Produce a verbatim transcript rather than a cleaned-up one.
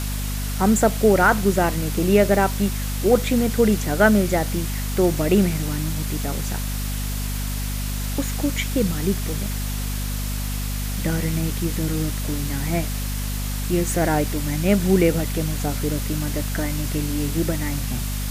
हम सबको रात गुजारने के लिए अगर आपकी ओरछी में थोड़ी जगह मिल जाती तो बड़ी मेहरबानी होती ताऊ साहब। उस कोठरी के मालिक बोले, डरने की जरूरत कोई ना है, ये सराय तो मैंने भूले भटके मुसाफिरों की मदद करने के लिए ही बनाई है।